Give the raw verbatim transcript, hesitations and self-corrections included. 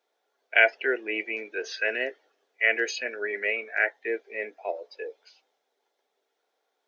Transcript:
After leaving the Senate, Anderson remained active in politics.